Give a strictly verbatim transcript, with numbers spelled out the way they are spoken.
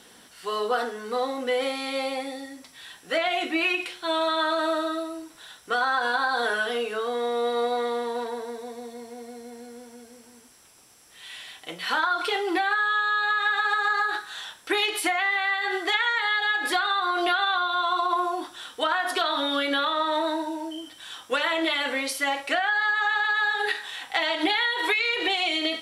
For one moment they become my own. And how can I pretend that I don't know what's going on when every second